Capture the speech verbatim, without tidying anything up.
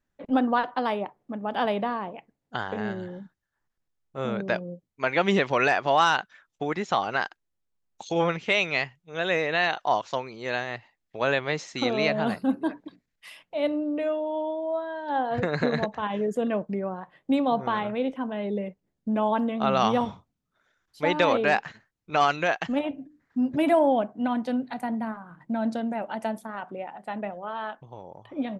มันวัดอะไรอ่ะมันวัดอะไรได้อ่ะอ่เออาเออเแต่ออมันก็มีเหตุผลแหละเพราะว่าครูที่สอนอ่ะครูมันเข่งไงมันก็เลยน่าออกทรงอย่างนี้อยู่แล้วไงผมก็เลยไม่ซีเอเรียสเท่าไหร่ อเอ็นดูอ่ะดูมอปลายดูสนุกดีว่ะนี่มเออปลายไม่ได้อทำอะไรเลยนอนอย่างอ๋อเหรอเดียวไม่ใช่โดดด้วยนอนด้วยไม่ไม่โดดนอนจนอาจารย์ด่านอนจนแบบอาจารย์สาปเลยอะอาจารย์แบบว่าโอ้โห